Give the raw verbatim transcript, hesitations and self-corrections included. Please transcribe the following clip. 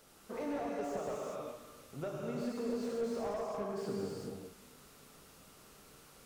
For any of the Salaf, that musical instruments are permissible.